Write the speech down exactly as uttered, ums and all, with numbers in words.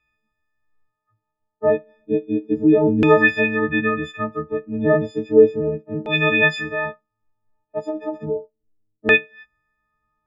Right. If, if, if we all knew everything, there would be no discomfort, but when you're in a situation where you know the answer to that, that's uncomfortable. Right.